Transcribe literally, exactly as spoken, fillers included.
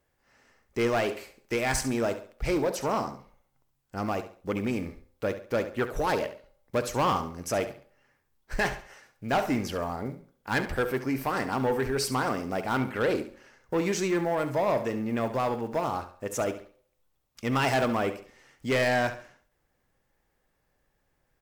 they like, they ask me like, hey, what's wrong? And I'm like, what do you mean? Like, like you're quiet. What's wrong? It's like, nothing's wrong. I'm perfectly fine. I'm over here smiling. Like, I'm great. Well, usually you're more involved and, you know, blah, blah, blah, blah. It's like, in my head, I'm like, yeah,